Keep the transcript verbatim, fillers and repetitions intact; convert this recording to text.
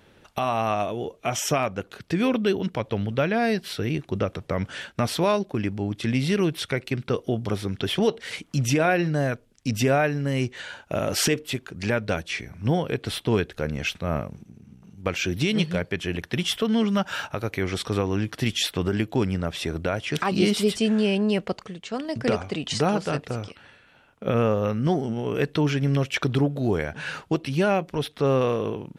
А осадок твердый, он потом удаляется и куда-то там на свалку, либо утилизируется каким-то образом. То есть вот идеальная идеальный э, септик для дачи. Но это стоит, конечно, больших денег, угу. Опять же, электричество нужно, а, как я уже сказал, электричество далеко не на всех дачах а есть. А есть ведь и не, не подключенные к электричеству да, да, септики? Да, да. Ну, это уже немножечко другое. Вот я просто